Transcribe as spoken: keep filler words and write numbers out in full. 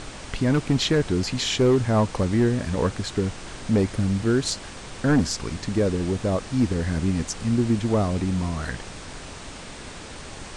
piano concertos, he showed how clavier and orchestra may converse earnestly together without either having its individuality marred.